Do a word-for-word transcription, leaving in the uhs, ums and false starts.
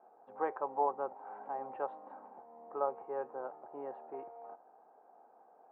breaker board that I am just plug here the E S P